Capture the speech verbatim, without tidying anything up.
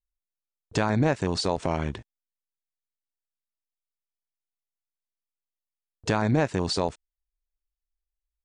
dimethyl sulfide, dimethyl sulf,